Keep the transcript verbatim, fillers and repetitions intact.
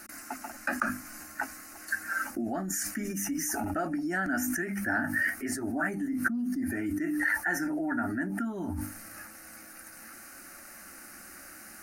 One species, Babiana stricta, is widely cultivated as an ornamental.